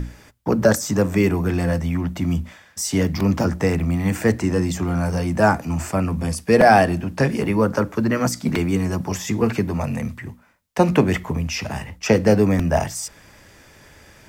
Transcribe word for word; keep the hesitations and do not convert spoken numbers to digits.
Può darsi davvero che l'era degli ultimi sia giunta al termine, in effetti i dati sulla natalità non fanno ben sperare, tuttavia riguardo al potere maschile viene da porsi qualche domanda in più, tanto per cominciare, cioè da domandarsi: